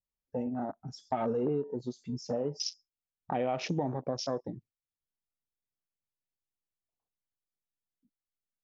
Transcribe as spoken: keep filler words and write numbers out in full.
tem a- as paletas, os pincéis. Aí eu acho bom para passar o tempo.